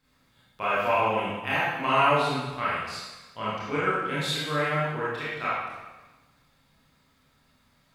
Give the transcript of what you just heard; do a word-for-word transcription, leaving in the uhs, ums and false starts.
by following at Miles and Pints on Twitter, Instagram, or TikTok.